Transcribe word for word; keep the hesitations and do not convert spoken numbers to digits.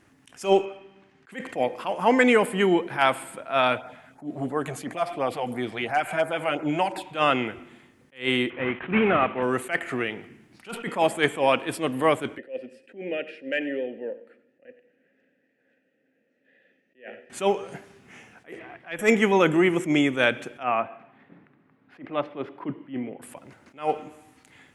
So, quick poll, how, how many of you have, uh, who, who work in C plus plus obviously, have, have ever not done a, a cleanup or refactoring just because they thought it's not worth it because it's too much manual work, right? Yeah, so I, I think you will agree with me that uh, C plus plus could be more fun. Now,